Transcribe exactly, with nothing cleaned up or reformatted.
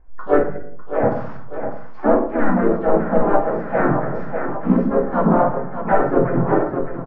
Click yes. Some cameras don't come up as cameras. These will come up as a